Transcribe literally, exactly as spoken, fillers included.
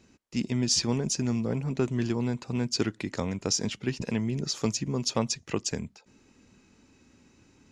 Die Emissionen sind um neunhundert Millionen Tonnen zurückgegangen, das entspricht einem Minus von siebenundzwanzig Prozent.